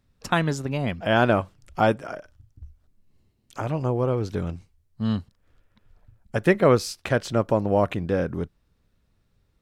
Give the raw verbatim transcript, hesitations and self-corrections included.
Time is the game. I know. I, I, I don't know what I was doing. Mm. I think I was catching up on The Walking Dead with